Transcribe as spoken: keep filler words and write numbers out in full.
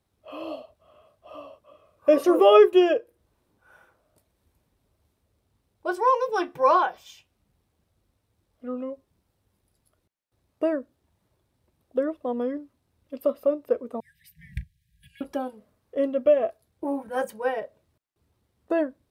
I survived it! What's wrong with my brush? I don't know. There. There's my moon. It's a sunset with a harvest moon. I'm done. And a bat. Ooh, that's wet. There.